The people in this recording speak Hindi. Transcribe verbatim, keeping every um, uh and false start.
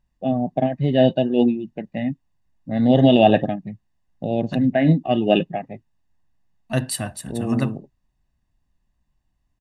अ, पराठे ज़्यादातर लोग यूज करते हैं, नॉर्मल वाले पराठे, और अ- समटाइम आलू वाले पराठे। अच्छा अच्छा अच्छा, मतलब तो